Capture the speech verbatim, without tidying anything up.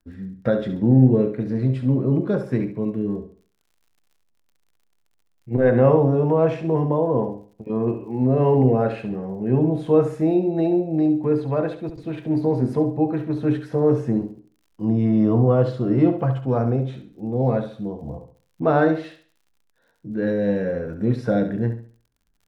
tá de lua, quer dizer, a gente, nu- eu nunca sei quando. Não é não? Eu não acho normal, não. Eu não, não acho, não. Eu não sou assim, nem, nem conheço várias pessoas que não são assim. São poucas pessoas que são assim. E eu não acho, eu particularmente não acho normal. Mas, é, Deus sabe, né?